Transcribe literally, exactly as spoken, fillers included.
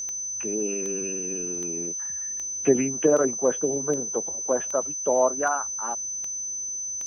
che, che l'Inter in questo momento con questa vittoria ha